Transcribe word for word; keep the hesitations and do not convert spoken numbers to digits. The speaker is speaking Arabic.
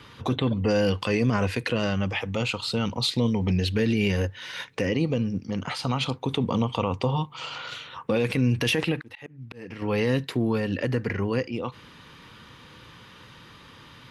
كتب آه، قيمة على فكرة، أنا بحبها شخصيا أصلا، وبالنسبة لي آه، تقريبا من أحسن عشر كتب أنا قرأتها. ولكن أنت شكلك بتحب الروايات والأدب الروائي